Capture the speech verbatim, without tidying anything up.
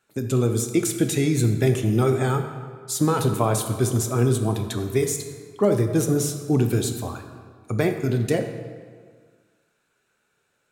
that delivers expertise and banking know-how, smart advice for business owners wanting to invest, grow their business or diversify. A bank that adapts